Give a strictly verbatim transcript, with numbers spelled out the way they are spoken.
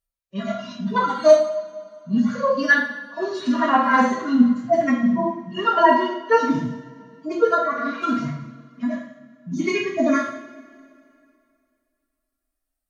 Waktu kemudian usaha asli dengan itu itu lagi terus itu terkait itu. Jadi kita